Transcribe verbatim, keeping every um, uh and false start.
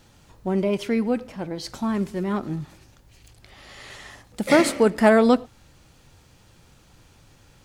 One day, three woodcutters climbed the mountain. The first woodcutter looked